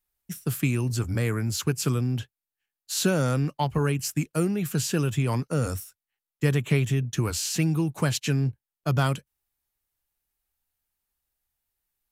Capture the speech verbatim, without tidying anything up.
the fields of Meyrin, Switzerland, CERN operates the only facility on Earth dedicated to a single question about